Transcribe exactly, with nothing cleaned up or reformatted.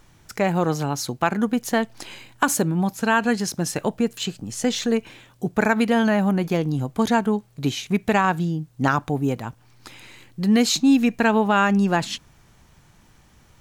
rozhlasu Pardubice a jsem moc ráda, že jsme se opět všichni sešli u pravidelného nedělního pořadu, když vypráví nápověda. Dnešní vypravování vaš